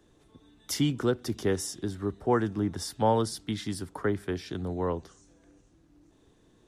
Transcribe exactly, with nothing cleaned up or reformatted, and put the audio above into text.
T. glypticus is reportedly the smallest species of crayfish in the world.